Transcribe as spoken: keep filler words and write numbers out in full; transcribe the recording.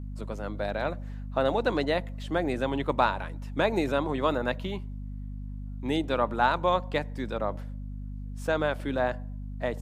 azok az emberrel, hanem oda megyek, és megnézem mondjuk a bárányt. Megnézem, hogy van-e neki négy darab lába, kettő darab szeme, füle, egy